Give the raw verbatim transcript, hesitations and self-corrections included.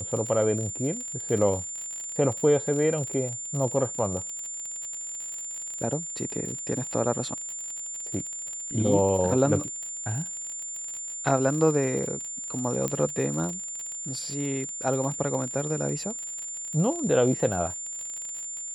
solo para delinquir, se los, se los puede acceder aunque no corresponda. Claro, sí, tienes toda la razón. Sí. Y lo, hablando, lo que, hablando de como de otro tema, no sé si algo más para comentar de la visa. No, de la visa nada.